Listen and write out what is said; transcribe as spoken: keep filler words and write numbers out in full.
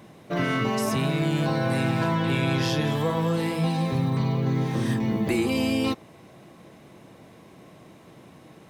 Сильный и живой. Би